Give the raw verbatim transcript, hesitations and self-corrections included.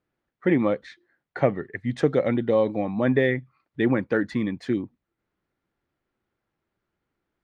pretty much covered. If you took an underdog on Monday, they went thirteen and two.